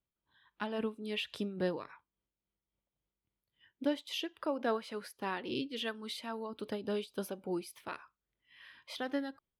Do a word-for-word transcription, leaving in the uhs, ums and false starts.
ale również kim była. Dość szybko udało się ustalić, że musiało tutaj dojść do zabójstwa. Ślady na